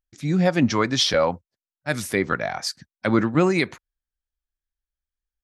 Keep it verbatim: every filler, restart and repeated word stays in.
If you have enjoyed the show, I have a favor to ask. I would really appreciate